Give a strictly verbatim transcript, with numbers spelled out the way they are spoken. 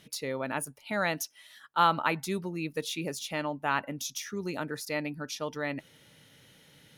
to. And as a parent, um, I do believe that she has channeled that into truly understanding her children.